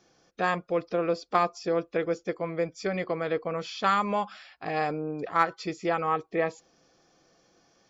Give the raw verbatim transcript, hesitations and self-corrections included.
tempo, oltre lo spazio, oltre queste convenzioni come le conosciamo, ehm, ah, ci siano altri esseri